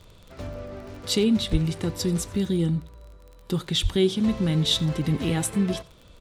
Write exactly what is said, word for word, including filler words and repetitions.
Change will dich dazu inspirieren, durch Gespräche mit Menschen, die den ersten wichtigen